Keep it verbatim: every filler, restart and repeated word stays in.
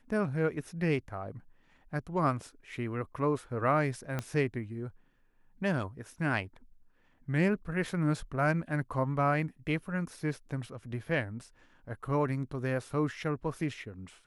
Tell her it's daytime. At once she will close her eyes and say to you, "No, it's night." Male prisoners plan and combine different systems of defense according to their social positions.